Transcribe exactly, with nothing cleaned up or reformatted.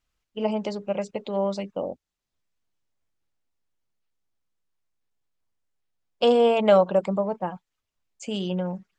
y la gente súper respetuosa y todo. Eh, no, creo que en Bogotá. Sí, no.